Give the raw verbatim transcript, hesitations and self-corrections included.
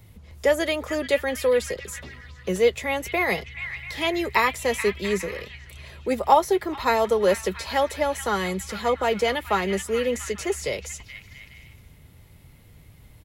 Does it include different sources? Is it transparent? Can you access it easily? We've also compiled a list of telltale signs to help identify misleading statistics